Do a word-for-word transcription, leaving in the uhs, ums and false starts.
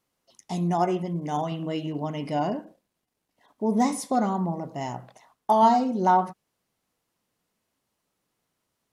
and not even knowing where you want to go? Well, that's what I'm all about. I love